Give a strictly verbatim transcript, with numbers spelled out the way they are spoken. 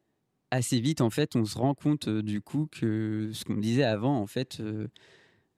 Assez vite, en fait, on se rend compte, heu, du coup, que ce qu'on disait avant, en fait, heu